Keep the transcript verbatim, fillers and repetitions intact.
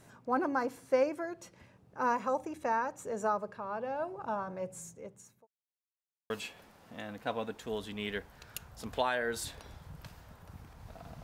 One of my favorite uh, healthy fats is avocado. Um, it's it's and a couple other tools you need are some pliers,